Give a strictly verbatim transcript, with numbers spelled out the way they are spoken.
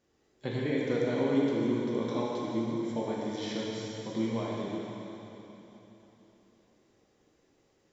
Academic actors I owe it to you to account to you for my decisions for doing what I did